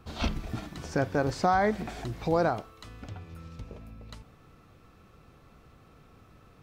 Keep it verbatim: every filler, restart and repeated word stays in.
Set that aside and pull it out.